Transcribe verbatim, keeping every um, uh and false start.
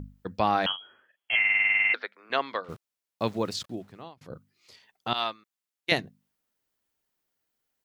by a specific number of what a school can offer. Um, again,